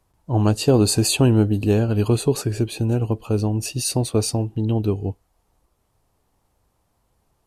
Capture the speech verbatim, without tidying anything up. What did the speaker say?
En matière de cessions immobilières, les ressources exceptionnelles représentent six cent soixante millions d'euros.